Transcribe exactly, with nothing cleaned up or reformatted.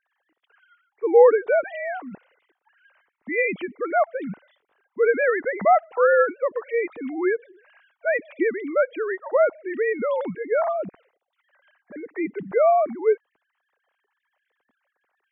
The Lord is at hand. The ancient for nothing, but in everything by prayer and supplication with thanksgiving let your requests be made known to God. And the peace of God with